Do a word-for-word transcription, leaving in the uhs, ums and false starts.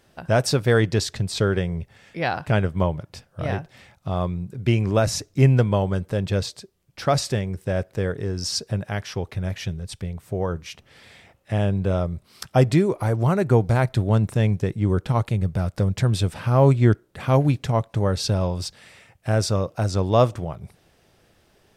That's a very disconcerting yeah. kind of moment, right? Yeah. Um, being less in the moment than just trusting that there is an actual connection that's being forged. And um, I do, I want to go back to one thing that you were talking about, though, in terms of how you're, how we talk to ourselves as a as a loved one.